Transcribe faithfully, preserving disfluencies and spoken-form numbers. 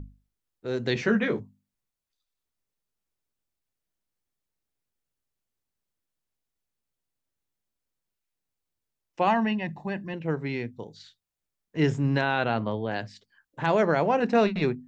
Uh, they sure do. Farming equipment or vehicles is not on the list. However, I want to tell you,